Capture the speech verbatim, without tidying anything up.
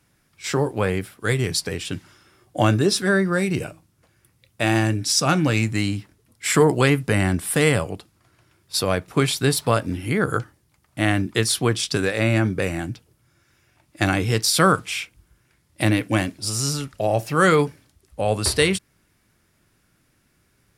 shortwave radio station on this very radio. And suddenly the shortwave band failed. So I pushed this button here, and it switched to the A M band. And I hit search, and it went zzz, all through all the stations.